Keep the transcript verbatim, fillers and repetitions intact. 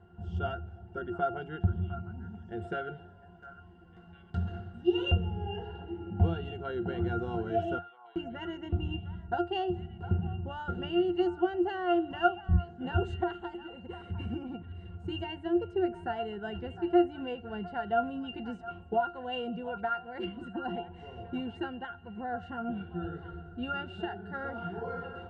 Shot thirty-five hundred and seven. Yeah. But you didn't call your bank as always. So. He's better than me. Okay. Well, maybe just one time. Nope. No shot. See, guys, don't get too excited. Like, just because you make one shot, don't mean you could just walk away and do it backwards. Like, you some type of person. U S shot curve.